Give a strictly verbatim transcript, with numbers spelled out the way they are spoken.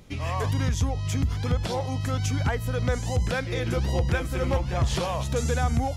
Et tous les jours tu te le prends où que tu ailles, c'est le même problème. Et le problème c'est le manque d'argent. Je donne de l'amour